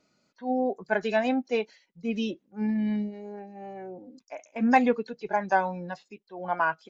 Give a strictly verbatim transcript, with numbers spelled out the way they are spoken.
tu praticamente devi, mhmm, è è meglio che tu ti prenda in affitto una macchina